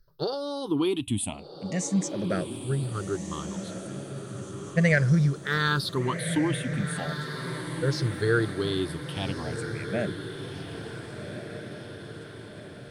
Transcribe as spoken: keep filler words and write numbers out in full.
all the way to Tucson. A distance of about three hundred miles. Depending on who you ask or what source you consult, there are some varied ways of categorizing the event.